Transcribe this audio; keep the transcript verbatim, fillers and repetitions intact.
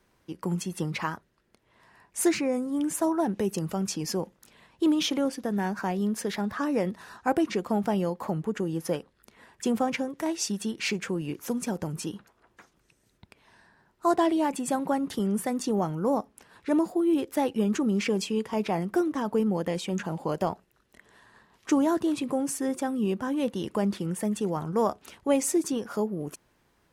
攻击警察。四十人因骚乱被警方起诉，一名十六岁的男孩因刺伤他人而被指控犯有恐怖主义罪。警方称该袭击是出于宗教动机。澳大利亚即将关停三 G 网络，人们呼吁在原住民社区开展更大规模的宣传活动。主要电讯公司将于八月底关停三 G 网络，为四 G 和五 G